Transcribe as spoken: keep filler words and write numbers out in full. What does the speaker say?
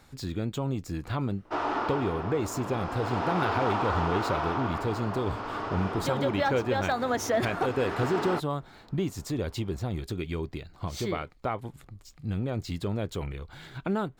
子跟中离子它们都有类似这样的特性，当然还有一个很微小的物理特性，这个我们不上物理课就不要上那么深。对对，可是就是说粒子治疗基本上有这个优点，就把大部分能量集中在肿瘤啊。那